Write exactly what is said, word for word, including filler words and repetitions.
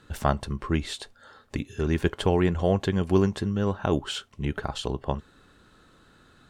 a phantom priest, the early Victorian haunting of Willington Mill House, Newcastle upon